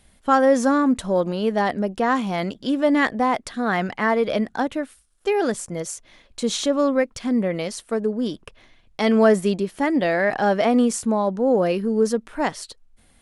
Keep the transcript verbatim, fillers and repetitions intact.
Father Zahm told me that McGahan, even at that time, added an utter fearlessness to chivalric tenderness for the weak, and was the defender of any small boy who was oppressed.